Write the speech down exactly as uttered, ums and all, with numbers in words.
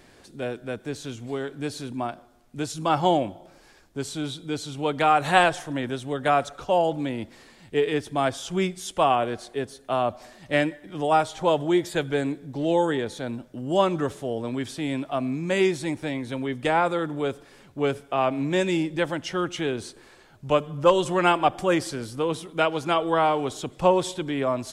that that this is where this is my this is my home. This is this is what God has for me. This is where God's called me. It, it's my sweet spot. It's it's uh, and the last twelve weeks have been glorious and wonderful, and we've seen amazing things, and we've gathered with with uh, many different churches. But those were not my places. Those that was not where I was supposed to be on